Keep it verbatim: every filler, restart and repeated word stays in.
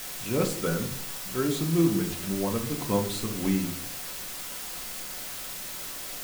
Just then, there is a movement in one of the clumps of weed.